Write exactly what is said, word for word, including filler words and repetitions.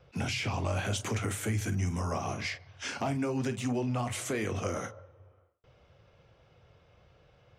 Nashala has put her faith in you, Mirage. I know that you will not fail her.